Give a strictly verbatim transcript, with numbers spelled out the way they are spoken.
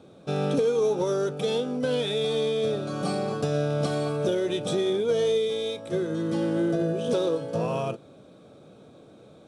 to a working man. Thirty-two acres of bottom.